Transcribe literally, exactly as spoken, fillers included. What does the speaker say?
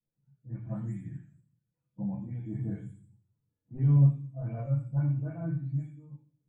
en familia, como tiene que ser. Quiero agarrar, están, están diciendo